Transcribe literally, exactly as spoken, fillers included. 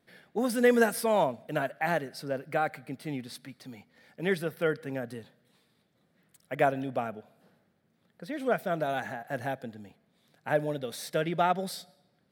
What was the name of that song? And I'd add it so that God could continue to speak to me. And here's the third thing I did. I got a new Bible. Because here's what I found out had happened to me. I had one of those study Bibles.